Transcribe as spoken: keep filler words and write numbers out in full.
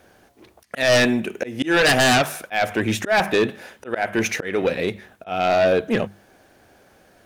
And a year and a half after he's drafted, the Raptors trade away, uh, you know,